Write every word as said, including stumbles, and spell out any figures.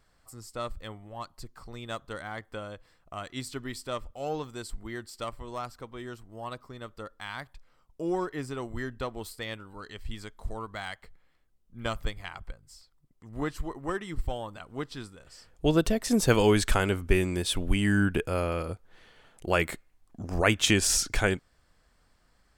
and stuff and want to clean up their act, the uh, Easterby stuff, all of this weird stuff over the last couple of years, want to clean up their act? Or is it a weird double standard where if he's a quarterback, nothing happens? Which where do you fall on that? Which is this? Well, the Texans have always kind of been this weird, uh, like righteous kind